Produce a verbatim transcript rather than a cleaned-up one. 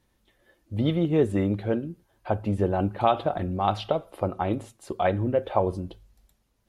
Wie wir hier sehen können, hat diese Landkarte einen Maßstab von eins zu einhunderttausend.